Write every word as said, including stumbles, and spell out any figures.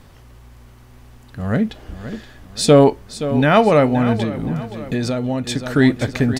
All right. All right. So, so now what I want to do is I want to create a container.